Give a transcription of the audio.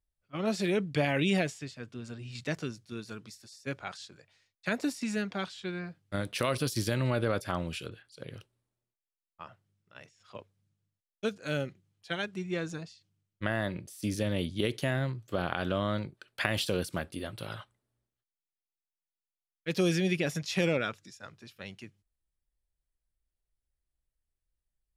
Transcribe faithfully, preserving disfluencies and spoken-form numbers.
اون سریال بری هستش از دو هزار و هجده تا دو هزار و بیست و سه پخش شده. چند تا سیزن پخش شده؟ چهار تا سیزن اومده و تموم شده سریال. آه نایس. خب چقدر دیدی ازش؟ من سیزن یکم و الان پنج تا قسمت دیدم تا الان. به توضیح میدی که اصلا چرا رفتی سمتش و اینکه